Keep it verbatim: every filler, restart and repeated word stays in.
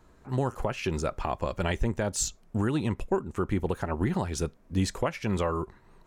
more questions that pop up. And I think that's really important for people to kind of realize that these questions are